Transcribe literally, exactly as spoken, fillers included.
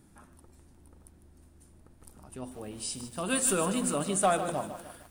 好，就回心。所以水溶性、脂溶性稍微不同。